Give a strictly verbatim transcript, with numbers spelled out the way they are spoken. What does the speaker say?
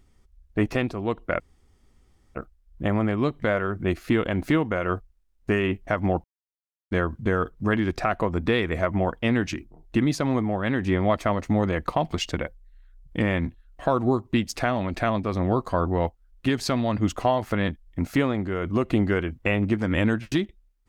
they tend to look better. And when they look better, they feel and feel better, they have more, they're they're ready to tackle the day. They have more energy. Give me someone with more energy and watch how much more they accomplish today. And hard work beats talent when talent doesn't work hard. Well, give someone who's confident and feeling good, looking good, and give them energy,